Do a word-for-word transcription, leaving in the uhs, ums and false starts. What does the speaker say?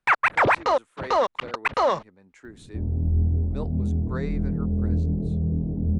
She was afraid that Claire would find him intrusive. Milt was grave in her presence.